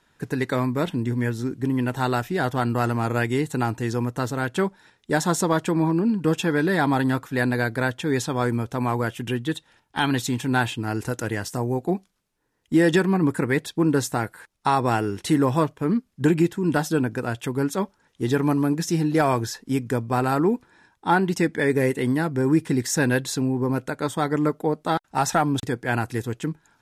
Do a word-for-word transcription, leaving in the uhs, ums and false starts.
ክትሊቃውንበር እንዲሁም የህዝብ ግንኙነት ኃላፊ አቶ አንዱዓለም አራጌ ትናንት ይዘው መታሰራቸው ያሳሰባቸው መሆኑን ዶቼ ቬለ የአማርኛው ክፍል ያነጋገራቸው የሰብአዊ መብት ተሟጋቹ ድርጅት አምነስቲ ኢንተርናሽናል ተጠሪ አስታወቁ። የጀርመን ምክር ቤት ቡንደስታግ አባል ቲሎ ሆልፕም ድርጊቱ እንዳስደነገጣቸው ገልጸው የጀርመን መንግስት ይህን ሊያወግዝ ይገባል አሉ። አንድ ኢትዮጵያዊ ጋዜጠኛ በዊኪሊክስ ሰነድ ስሙ በመጠቀሱ አገር ለቆ ወጣ። አስራ አምስት ኢትዮጵያውያን አትሌቶችም